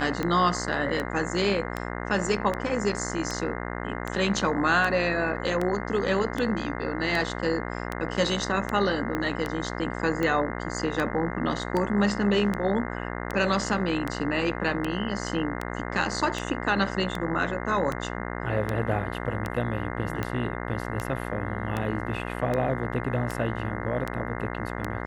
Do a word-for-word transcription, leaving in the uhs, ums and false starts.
Nossa, é fazer, fazer qualquer exercício em frente ao mar é, é, outro, é outro nível, né? Acho que é, é o que a gente estava falando, né? Que a gente tem que fazer algo que seja bom para o nosso corpo, mas também bom para nossa mente, né? E para mim, assim, ficar, só de ficar na frente do mar já está ótimo. É verdade, para mim também, eu penso, desse, penso dessa forma, mas deixa eu te falar, eu vou ter que dar uma saidinha agora, tá? Vou ter que ir no supermercado.